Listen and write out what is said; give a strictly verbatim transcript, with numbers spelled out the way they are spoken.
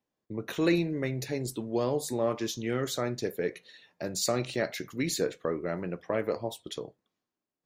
McLean maintains the world's largest neuroscientific and psychiatric research program in a private hospital.